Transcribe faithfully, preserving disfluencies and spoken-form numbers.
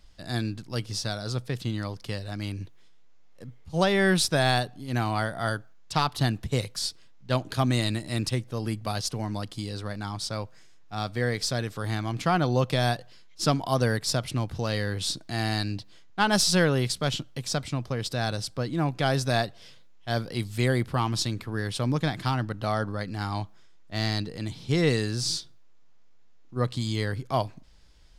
And like you said, as a fifteen-year-old kid, I mean, players that, you know, are, are top ten picks don't come in and take the league by storm like he is right now. So uh, very excited for him. I'm trying to look at some other exceptional players, and not necessarily expe- exceptional player status, but, you know, guys that have a very promising career. So I'm looking at Connor Bedard right now, and in his rookie year, he, oh,